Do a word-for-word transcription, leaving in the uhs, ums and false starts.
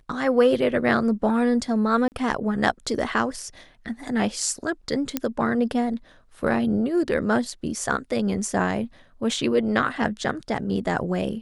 I waited around the barn until Mama Cat went up to the house, and then I slipped into the barn again, for I knew there must be something inside, or she would not have jumped at me that way.